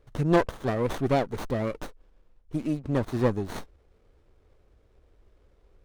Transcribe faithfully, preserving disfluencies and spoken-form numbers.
cannot flourish without this diet. He eat not as others.